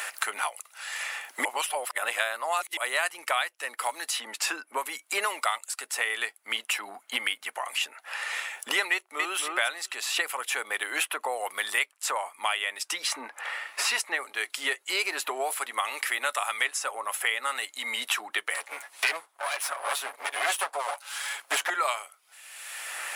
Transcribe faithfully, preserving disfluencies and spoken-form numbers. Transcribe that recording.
København. Men hvor står for gerne her, og jeg er din guide den kommende times tid, hvor vi endnu en gang skal tale MeToo i mediebranchen. Lige om lidt mødes Berlingskes chefredaktør Mette Østergaard med lektor Marianne Stisen. Sidstnævnte giver ikke det store for de mange kvinder, der har meldt sig under fanerne i MeToo-debatten. Dem, og altså også Mette Østergaard, beskylder